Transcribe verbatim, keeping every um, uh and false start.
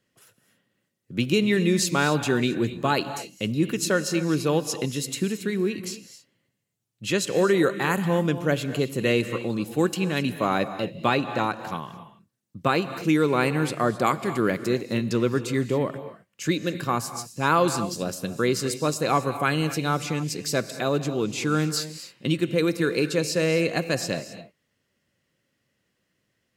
Begin your new smile journey with Byte, and you could start seeing results in just two to three weeks. Just order your at-home impression kit today for only fourteen ninety-five at byte dot com. Byte clear aligners are doctor-directed and delivered to your door. Treatment costs thousands less than braces, plus they offer financing options, accept eligible insurance, and you could pay with your H S A, F S A.